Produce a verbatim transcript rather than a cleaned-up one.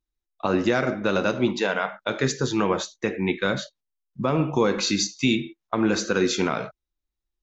Al llarg de l'Edat Mitjana, aquestes noves tècniques van coexistir amb les tradicionals.